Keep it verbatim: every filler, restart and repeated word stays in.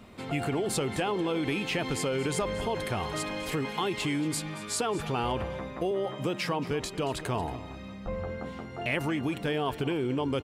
You can also download each episode as a podcast through iTunes, SoundCloud, or the trumpet dot com. Every weekday afternoon on the